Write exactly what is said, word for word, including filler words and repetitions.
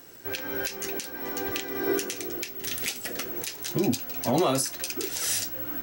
Ooh, almost.